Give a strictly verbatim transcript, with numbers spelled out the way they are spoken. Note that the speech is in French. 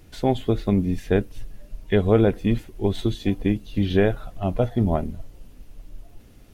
cent soixante-dix-sept est relatif aux sociétés qui gèrent un patrimoine.